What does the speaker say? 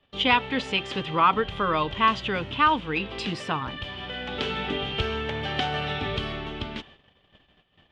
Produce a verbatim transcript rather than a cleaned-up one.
Chapter six with Robert Furrow, pastor of Calvary, Tucson.